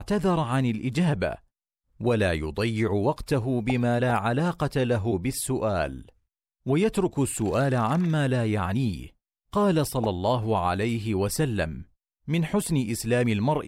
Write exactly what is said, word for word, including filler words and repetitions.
اعتذر عن الإجابة، ولا يضيع وقته بما لا علاقة له بالسؤال، ويترك السؤال عما لا يعنيه. قال صلى الله عليه وسلم: من حسن إسلام المرء